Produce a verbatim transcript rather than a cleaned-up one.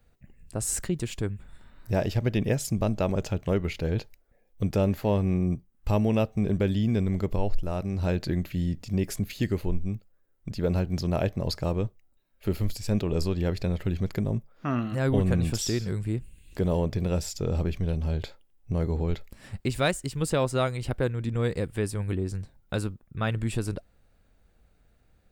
Das ist kritisch, Tim. Ja, ich habe mir den ersten Band damals halt neu bestellt und dann vor ein paar Monaten in Berlin in einem Gebrauchtladen halt irgendwie die nächsten vier gefunden. Und die waren halt in so einer alten Ausgabe für fünfzig Cent oder so. Die habe ich dann natürlich mitgenommen. Hm. Ja gut, und, kann ich verstehen irgendwie. Genau, und den Rest äh, habe ich mir dann halt neu geholt. Ich weiß, ich muss ja auch sagen, ich habe ja nur die neue Version gelesen. Also meine Bücher sind